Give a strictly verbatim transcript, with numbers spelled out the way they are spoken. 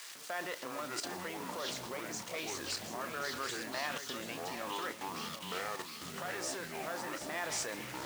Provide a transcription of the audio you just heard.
Defendant in one of the Supreme Court's greatest cases, Marbury versus Madison in eighteen oh three. President Madison